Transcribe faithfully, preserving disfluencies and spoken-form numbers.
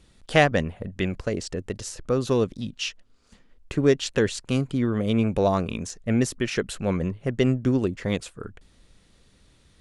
cabin had been placed at the disposal of each, to which their scanty remaining belongings and Miss Bishop's woman had been duly transferred.